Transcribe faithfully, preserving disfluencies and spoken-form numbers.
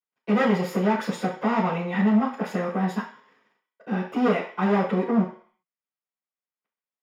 Edellisessä jaksossa Paavalin ja hänen matkaseurojensa ää, tie ajautui umpeen.